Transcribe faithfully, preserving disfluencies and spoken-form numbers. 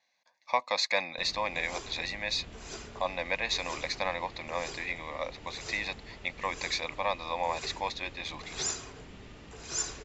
H K Scan Estonia juhatuse esimees Anne Mere sõnul läks tänane kohtumine ametiühinguga konstruktiivselt ning proovitakse seal parandada omavahelist koostööd ja suhtlust.